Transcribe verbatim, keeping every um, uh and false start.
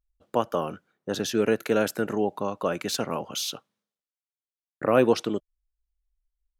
pataan ja se syö retkeläisten ruokaa kaikessa rauhassa. Raivostunut